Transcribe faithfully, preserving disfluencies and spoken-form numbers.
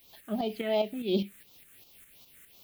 Ông hay chơi cái gì?